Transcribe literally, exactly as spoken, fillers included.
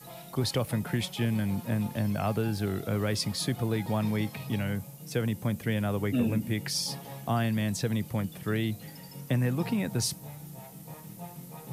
Gustav and Christian and, and, and others are, are racing Super League one week, you know, seventy point three another week, mm. Olympics, Ironman seventy point three, and they're looking at this